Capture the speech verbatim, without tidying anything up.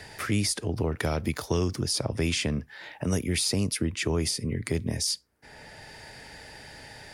Priest, O Lord God, be clothed with salvation, and let your saints rejoice in your goodness.